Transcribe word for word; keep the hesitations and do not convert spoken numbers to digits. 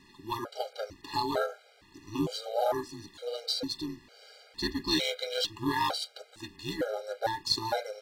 water pump and power, loose water through the cooling system. Typically, you can just grasp the gear on the backside and